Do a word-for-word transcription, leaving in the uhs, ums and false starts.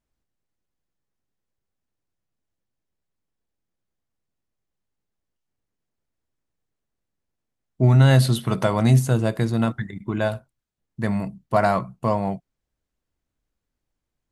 Uno de sus protagonistas, ya que es una película de, mu- para, promo-